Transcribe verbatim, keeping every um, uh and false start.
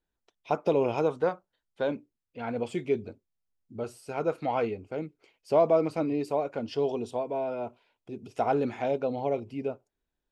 حتى لو الهدف ده فاهم يعني بسيط جدا، بس هدف معين فاهم. سواء بقى مثلا ايه، سواء كان شغل، سواء بقى بتتعلم حاجه، مهاره جديده.